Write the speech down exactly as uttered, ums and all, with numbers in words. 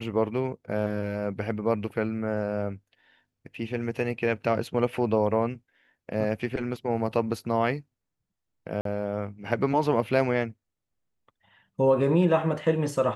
برضو أه بحب برضو فيلم أه في فيلم تاني كده بتاع اسمه لف ودوران. أه في فيلم اسمه مطب صناعي. أه بحب معظم افلامه يعني. هو جميل احمد حلمي الصراحه.